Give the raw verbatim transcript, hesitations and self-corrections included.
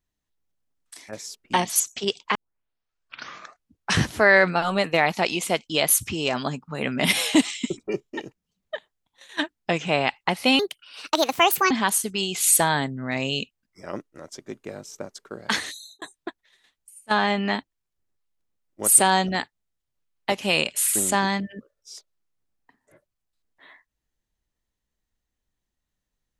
S P. S P. For a moment there, I thought you said E S P. I'm like, wait a minute. Okay, I think Okay, the first one. it has to be sun, right? Yeah, that's a good guess. That's correct. Sun, What the sun. Okay, green sun. is?